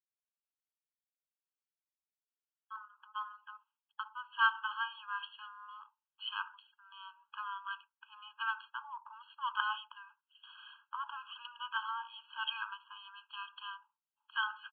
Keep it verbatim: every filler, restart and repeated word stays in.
Anladım, anladım. Aslında sen daha iyi versiyonunu şey yapmışsın yani. Tamam hani filmi izlememişsin ama okumuşsun, o daha iyi tabii. Ama tabii filmde daha iyi sarıyor mesela yemek yerken. Can